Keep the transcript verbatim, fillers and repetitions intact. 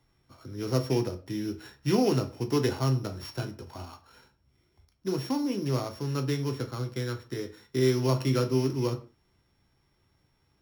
良さそうだっていうようなことで判断したりとか、でも庶民にはそんな弁護士は関係なくて、えー、浮気がどう、浮